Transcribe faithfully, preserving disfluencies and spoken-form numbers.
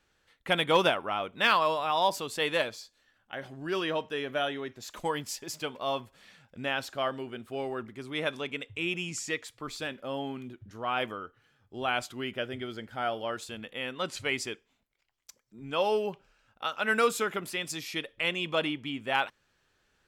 kind of go that route. Now, I'll, I'll also say this. I really hope they evaluate the scoring system of NASCAR moving forward, because we had like an eighty-six percent owned driver last week. I think it was in Kyle Larson. And let's face it, no, uh, under no circumstances should anybody be that